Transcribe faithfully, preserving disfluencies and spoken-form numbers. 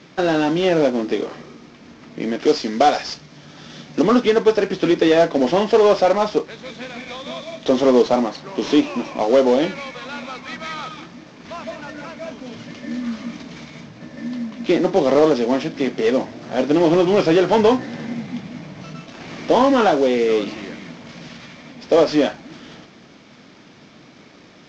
A la mierda contigo. Y me quedo sin balas. Lo malo es que yo no puedo traer pistolita ya. Como son solo dos armas. Son solo dos armas. Pues sí, a huevo, eh. ¿Qué? No puedo agarrar las de one shot, qué pedo. A ver, tenemos unos números allá al fondo. Tómala, güey. Está vacía.